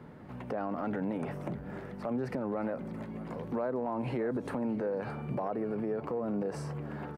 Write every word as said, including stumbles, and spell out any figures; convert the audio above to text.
down underneath. So I'm just going to run it right along here between the body of the vehicle and this